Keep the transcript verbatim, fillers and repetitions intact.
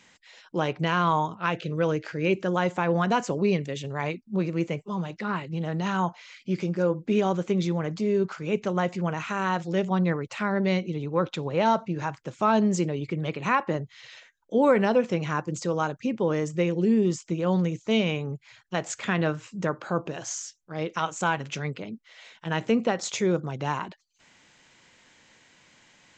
Like now I can really create the life I want. That's what we envision, right? We we think, oh my God, you know, now you can go be all the things you want to do, create the life you want to have, live on your retirement. You know, you worked your way up, you have the funds, you know, you can make it happen. Or another thing happens to a lot of people is they lose the only thing that's kind of their purpose, right? Outside of drinking. And I think that's true of my dad.